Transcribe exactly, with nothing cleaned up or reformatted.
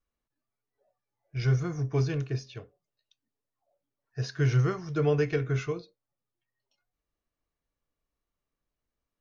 Je veux vous poser une question. Est-ce que je veux vous demander quelque chose ?